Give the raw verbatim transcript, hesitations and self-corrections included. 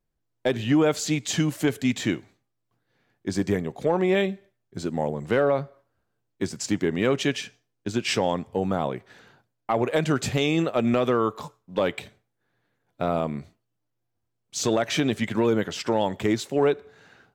at U F C two fifty-two? Is it Daniel Cormier? Is it Marlon Vera? Is it Stipe Miocic? Is it Sean O'Malley? I would entertain another like um, selection if you could really make a strong case for it.